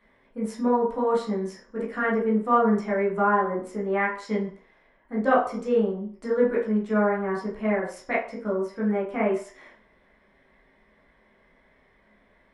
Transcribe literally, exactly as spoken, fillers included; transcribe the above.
in small portions with a kind of involuntary violence in the action, and Doctor Dean deliberately drawing out a pair of spectacles from their case